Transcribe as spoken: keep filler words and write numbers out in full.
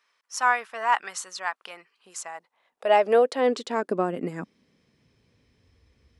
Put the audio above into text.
"Sorry for that, Missus Rapkin," he said, "but I've no time to talk about it now."